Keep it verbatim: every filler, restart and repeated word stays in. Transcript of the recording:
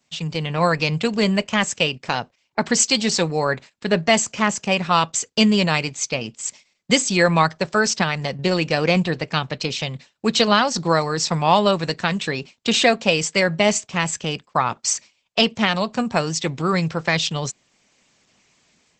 Washington and Oregon to win the Cascade Cup, a prestigious award for the best Cascade hops in the United States. This year marked the first time that Billy Goat entered the competition, which allows growers from all over the country to showcase their best Cascade crops. A panel composed of brewing professionals